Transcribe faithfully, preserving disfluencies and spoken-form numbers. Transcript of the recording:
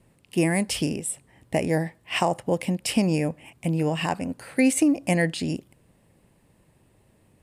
guarantees that your health will continue and you will have increasing energy